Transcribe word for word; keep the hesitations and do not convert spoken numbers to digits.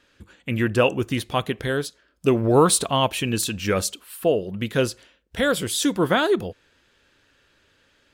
and you're dealt with these pocket pairs, the worst option is to just fold, because pairs are super valuable.